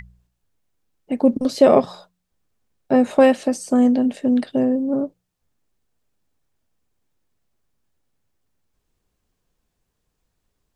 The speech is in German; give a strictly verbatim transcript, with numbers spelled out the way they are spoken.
Ja gut, muss ja auch äh, feuerfest sein dann für den Grill, ne?